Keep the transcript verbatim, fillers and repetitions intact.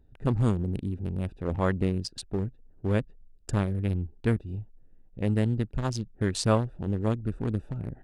come home in the evening after a hard day's sport, wet, tired, and dirty, and then deposit herself on the rug before the fire.